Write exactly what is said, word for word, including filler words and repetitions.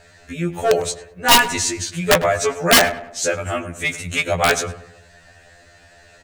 View cores, ninety-six gigabytes of RAM, seven hundred fifty gigabytes of